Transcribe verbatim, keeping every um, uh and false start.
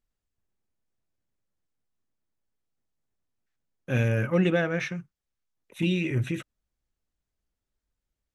آه قول لي بقى يا باشا، في في